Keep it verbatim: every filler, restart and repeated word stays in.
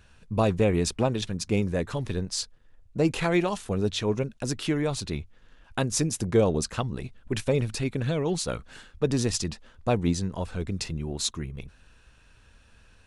By various blandishments gained their confidence. They carried off one of the children as a curiosity, and since the girl was comely, would fain have taken her also, but desisted by reason of her continual screaming.